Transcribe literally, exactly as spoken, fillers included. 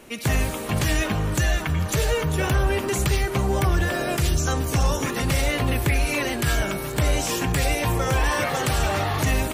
Drowning to steer the waters, I'm floating in the feeling of this should be forever.